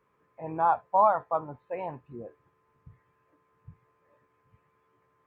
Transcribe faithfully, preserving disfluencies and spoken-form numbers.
and not far from the sand pit.